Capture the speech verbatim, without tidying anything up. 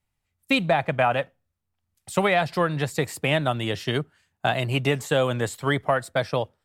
feedback about it. So we asked Jordan just to expand on the issue, uh, and he did so in this three-part special